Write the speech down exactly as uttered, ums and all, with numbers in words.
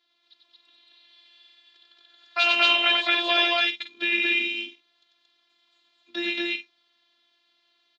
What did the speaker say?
like the the